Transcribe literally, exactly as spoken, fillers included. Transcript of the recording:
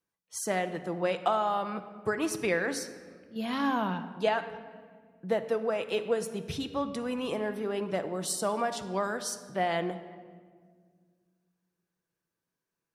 said that the way, um, Britney Spears. Yeah. Yep. That the way, it was the people doing the interviewing that were so much worse than